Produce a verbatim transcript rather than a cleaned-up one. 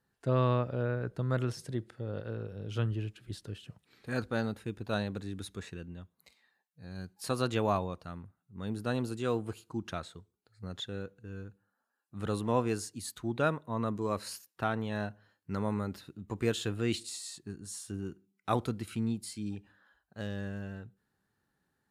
to, to Meryl Streep rządzi rzeczywistością. To ja odpowiem na twoje pytanie bardziej bezpośrednio. Co zadziałało tam? Moim zdaniem zadziałał wehikuł czasu. To znaczy w rozmowie z Eastwoodem ona była w stanie na moment po pierwsze wyjść z autodefinicji